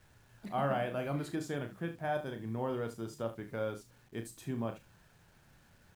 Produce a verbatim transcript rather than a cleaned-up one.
All right, like I'm just gonna stay on a crit path and ignore the rest of this stuff because it's too much.